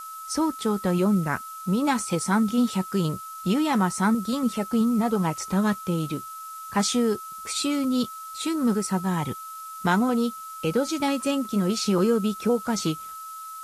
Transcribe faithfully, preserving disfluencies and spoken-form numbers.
総長と呼んだ、水瀬参議百院、湯山参議百院などが伝わっている。歌集、句集に、春無草がある。孫に、江戸時代前期の医師及び教科史、